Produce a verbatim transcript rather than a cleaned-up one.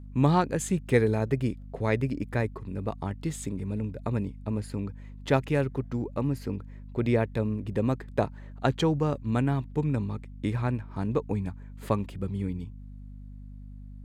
ꯃꯍꯥꯛ ꯑꯁꯤ ꯀꯦꯔꯂꯥꯗꯒꯤ ꯈ꯭ꯋꯥꯏꯗꯒꯤ ꯏꯀꯥꯏ ꯈꯨꯝꯅꯕ ꯑꯥꯔꯇꯤꯁꯠꯁꯤꯡꯒꯤ ꯃꯅꯨꯡꯗ ꯑꯃꯅꯤ ꯑꯃꯁꯨꯡ ꯆꯛꯌꯥꯔ ꯀꯨꯇꯨ ꯑꯃꯁꯨꯡ ꯀꯨꯗꯤꯌꯠꯇꯝꯒꯤꯗꯃꯛꯇ ꯑꯆꯧꯕ ꯃꯅꯥ ꯄꯨꯝꯅꯃꯛ ꯏꯍꯥꯟ ꯍꯥꯟꯕ ꯑꯣꯏꯅ ꯐꯪꯈꯤꯕ ꯃꯤꯑꯣꯏꯅꯤ꯫